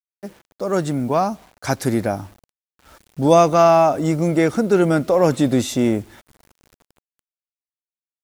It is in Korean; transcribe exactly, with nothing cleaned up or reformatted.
떨어짐과 같으리라. 무화과 익은 게 흔들으면 떨어지듯이